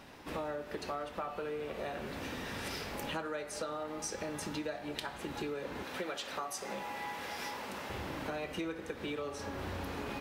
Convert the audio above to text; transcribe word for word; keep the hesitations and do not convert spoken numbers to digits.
our guitars properly and how to write songs, and to do that you have to do it pretty much constantly. Uh, if you look at the Beatles,